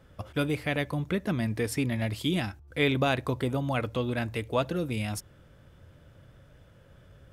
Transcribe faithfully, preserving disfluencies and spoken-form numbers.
lo dejará completamente sin energía. El barco quedó muerto durante cuatro días.